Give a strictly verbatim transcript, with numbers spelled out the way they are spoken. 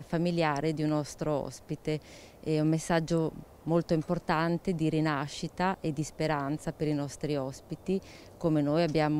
familiare di un nostro ospite. È un messaggio molto importante di rinascita e di speranza per i nostri ospiti, come noi abbiamo